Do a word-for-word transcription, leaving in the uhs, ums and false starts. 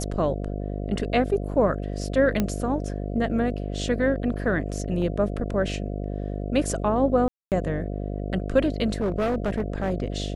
its pulp. Into every quart, stir in salt, nutmeg, sugar, and currants in the above proportion. Mix all well together and put it into a well-buttered pie dish.